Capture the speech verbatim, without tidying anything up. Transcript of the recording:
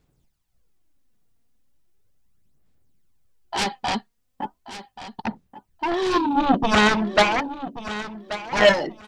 Ya ben evet.